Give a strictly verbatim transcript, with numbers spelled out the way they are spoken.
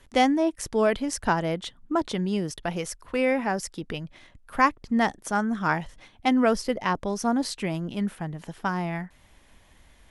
Then they explored his cottage, much amused by his queer housekeeping, cracked nuts on the hearth, and roasted apples on a string in front of the fire.